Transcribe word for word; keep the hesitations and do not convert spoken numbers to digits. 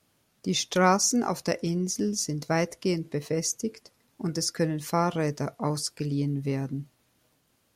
Die Straßen auf der Insel sind weitgehend befestigt und es können Fahrräder ausgeliehen werden.